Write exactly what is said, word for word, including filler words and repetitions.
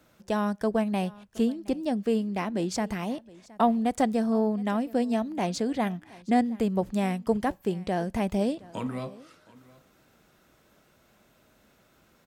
cho cơ quan này khiến chín nhân viên đã bị sa thải. Ông Netanyahu nói với nhóm đại sứ rằng nên tìm một nhà cung cấp viện trợ thay thế.